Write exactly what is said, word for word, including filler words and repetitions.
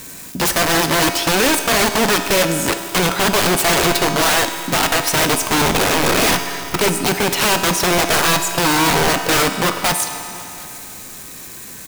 discoveries really tedious, but I think it gives an incredible insight into what the other side is going to do anyway. Because you can tell based on what they're asking and what their request